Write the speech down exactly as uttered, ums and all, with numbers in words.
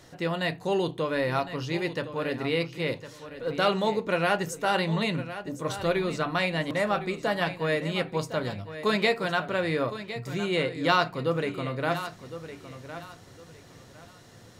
one kolutove, ako živite pored rijeke, da li mogu preraditi stari mlin u prostoriju za majnanje? Nema pitanja koje nije postavljeno. CoinGecko je napravio dvije jako dobre ikonografije.